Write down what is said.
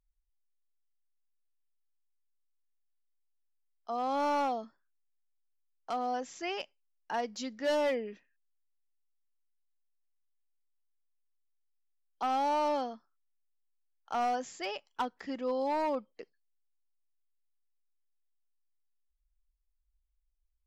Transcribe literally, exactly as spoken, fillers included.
अ अ से अजगर। अ अ से अखरोट।